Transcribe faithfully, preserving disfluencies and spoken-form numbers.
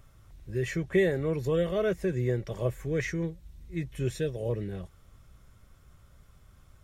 D acu kan, ur ẓriɣ ara tadyant ɣef wacu i d-tusiḍ ɣur-neɣ.